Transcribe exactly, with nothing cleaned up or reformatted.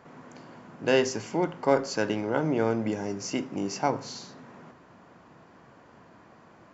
There IS A Food Court Selling Ramyeon behind Sydnie's House